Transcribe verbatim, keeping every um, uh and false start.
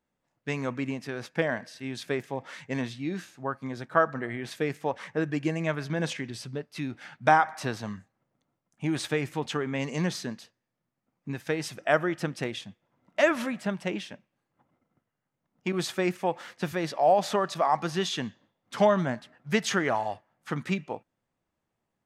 being obedient to his parents. He was faithful in his youth, working as a carpenter. He was faithful at the beginning of his ministry to submit to baptism. He was faithful to remain innocent in the face of every temptation. Every temptation. He was faithful to face all sorts of opposition, torment, vitriol from people.